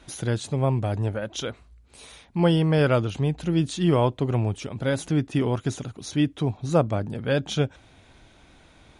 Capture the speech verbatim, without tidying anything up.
Srećno vam badnje veče. Moje ime je Radoš Mitrović i u Autogramu ću vam predstaviti orkestarsku svitu za badnje veče